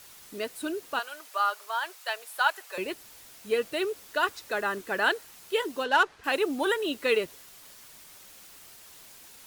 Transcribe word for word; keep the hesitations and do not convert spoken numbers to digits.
مےٚ ژھن پنن باغوان تمہ ساتہٕ کٔڑتھ ییٚلہ تٔمۍ کچھ کڈان کڈان کینٛہہ گۄلاب تھر مُلہٕ نی کٔڑتھ۔